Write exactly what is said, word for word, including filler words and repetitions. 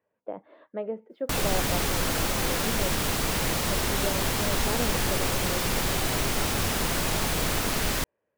De meg ezt sokszor el akartam mondani, hogy hogy ugye én ezt várom is